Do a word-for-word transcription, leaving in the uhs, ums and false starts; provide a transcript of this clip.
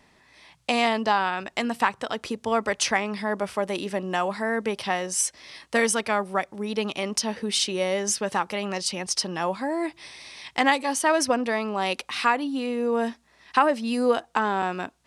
And um, and the fact that, like, people are betraying her before they even know her because there's, like, a re- reading into who she is without getting the chance to know her. And I guess I was wondering, like, how do you, how have you um,